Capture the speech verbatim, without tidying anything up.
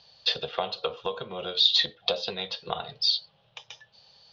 to the front of locomotives to detonate mines.